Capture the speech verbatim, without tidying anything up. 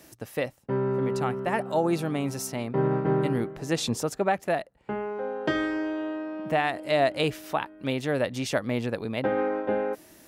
the fifth from your tonic. That always remains the same in root position. So let's go back to that that uh, A flat major, that G sharp major that we made.